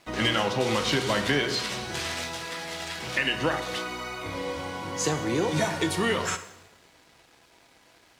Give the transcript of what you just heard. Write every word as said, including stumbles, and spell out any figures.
And then I was holding my shit like this, and it dropped. Is that real? Yeah, it's real.